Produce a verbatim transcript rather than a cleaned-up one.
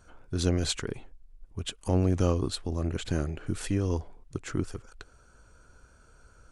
is a mystery which only those will understand who feel the truth of it.